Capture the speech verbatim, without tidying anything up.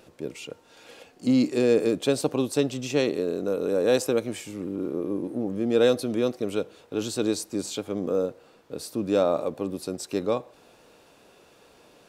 pierwsze. I y, często producenci dzisiaj, y, no, ja, ja jestem jakimś y, wymierającym wyjątkiem, że reżyser jest, jest szefem y, studia producenckiego.